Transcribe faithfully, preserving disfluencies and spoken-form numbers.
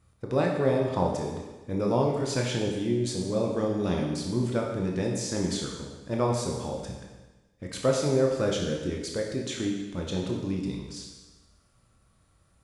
The black ram halted, and the long procession of ewes and well-grown lambs moved up in a dense semicircle, and also halted, expressing their pleasure at the expected treat by gentle bleatings.